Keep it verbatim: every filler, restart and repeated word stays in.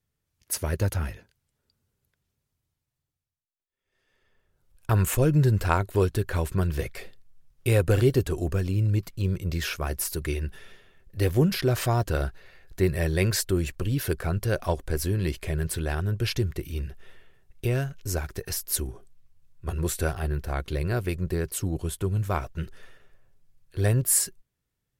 Zweiter Teil. Am folgenden Tag wollte Kaufmann weg. Er beredete Oberlin, mit ihm in die Schweiz zu gehen. Der Wunsch Lavater, den er längst durch Briefe kannte, auch persönlich kennenzulernen, bestimmte ihn. Er sagte es zu. Man musste einen Tag länger wegen der Zurüstungen warten. Lenz